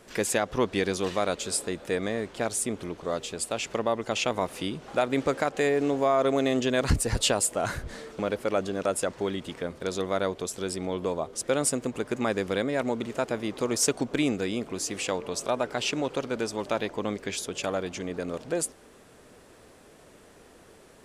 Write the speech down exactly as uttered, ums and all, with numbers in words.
Că se apropie rezolvarea acestei teme, chiar simt lucrul acesta și probabil că așa va fi, dar din păcate nu va rămâne în generația aceasta, mă refer la generația politică, rezolvarea autostrăzii Moldova. Sperăm să se întâmple cât mai devreme, iar mobilitatea viitorului să cuprindă inclusiv și autostrada ca și motor de dezvoltare economică și socială a regiunii de Nord-Est.